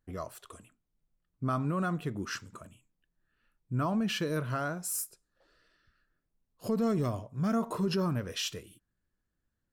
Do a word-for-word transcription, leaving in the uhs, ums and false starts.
یافت کنیم. ممنونم که گوش میکنین. نام شعر هست خدایا مرا کجا نوشته ای؟